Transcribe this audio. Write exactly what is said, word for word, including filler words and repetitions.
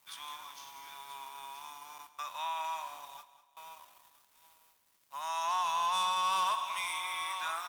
آب میدم